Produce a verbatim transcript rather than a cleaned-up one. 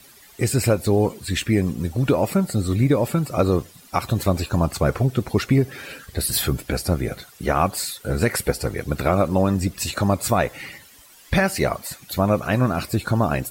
ist es halt so, sie spielen eine gute Offense, eine solide Offense, also achtundzwanzig Komma zwei Punkte pro Spiel, das ist fünf bester Wert. Yards, äh, sechs bester Wert mit dreihundertneunundsiebzig Komma zwei. Pass Yards, zweihunderteinundachtzig Komma eins.